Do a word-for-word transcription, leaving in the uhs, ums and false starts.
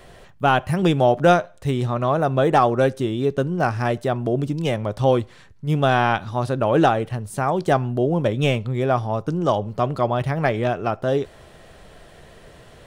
Và tháng mười một đó thì họ nói là mới đầu đó chỉ tính là hai trăm bốn mươi chín ngàn mà thôi. Nhưng mà họ sẽ đổi lại thành sáu trăm bốn mươi bảy ngàn, có nghĩa là họ tính lộn tổng cộng hai tháng này là tới